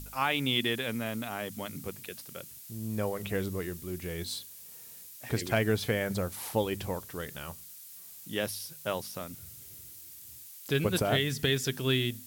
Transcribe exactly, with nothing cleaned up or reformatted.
I needed, and then I went and put the kids to bed. No one cares about your Blue Jays because hey, Tigers fans are fully torqued right now. Yes, L son. Didn't What's the that? Jays basically